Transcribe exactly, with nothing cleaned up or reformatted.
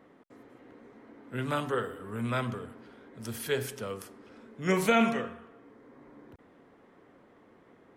Remember, remember, the fifth of November.